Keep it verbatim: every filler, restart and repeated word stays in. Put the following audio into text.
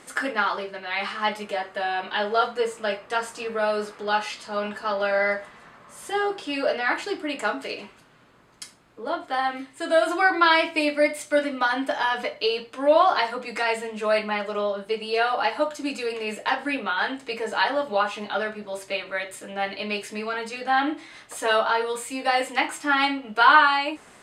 could not leave them there. I had to get them. I love this like dusty rose blush tone color. So cute, and they're actually pretty comfy. Love them. So those were my favorites for the month of April. I hope you guys enjoyed my little video. I hope to be doing these every month because I love watching other people's favorites and then it makes me want to do them. So I will see you guys next time. Bye!